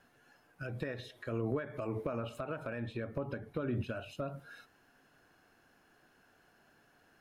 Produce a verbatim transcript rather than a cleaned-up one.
Atès que el web al qual es fa referència pot actualitzar-se,